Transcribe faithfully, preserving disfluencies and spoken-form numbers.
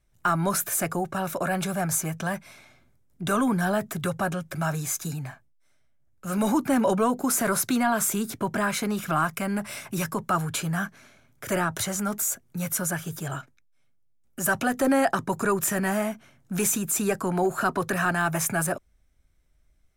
a most se koupal v oranžovém světle, dolů na led dopadl tmavý stín. V mohutném oblouku se rozpínala síť poprášených vláken jako pavučina, která přes noc něco zachytila. Zapletené a pokroucené, visící jako moucha potrhaná ve snaze